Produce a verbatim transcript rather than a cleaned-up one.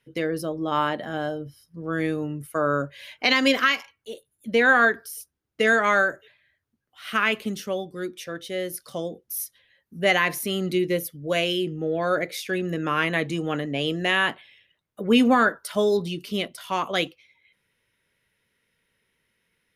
There's a lot of room for and I mean, I i there are s there are high control group churches, cults, that I've seen do this way more extreme than mine. I do wanna name that. We weren't told you can't talk like